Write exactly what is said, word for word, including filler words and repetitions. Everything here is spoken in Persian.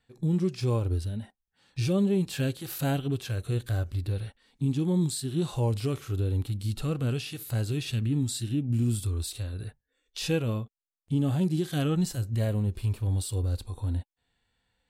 اون رو جار بزنه. ژانر این ترک فرق با ترک‌های قبلی داره. اینجا ما موسیقی هارد راک رو داریم که گیتار براش یه فضای شبیه موسیقی بلوز درست کرده. چرا؟ این آهنگ دیگه قرار نیست از درون پینک با ما صحبت بکنه.